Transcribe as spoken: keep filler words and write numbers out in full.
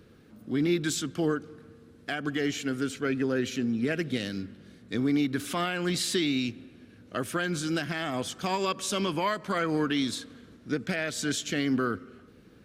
We need to support abrogation of this regulation yet again, and we need to finally see our friends in the House call up some of our priorities that pass this chamber